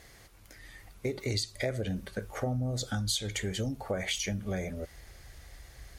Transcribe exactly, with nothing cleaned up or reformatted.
It is evident that Cromwell's answer to his own question lay in repetition.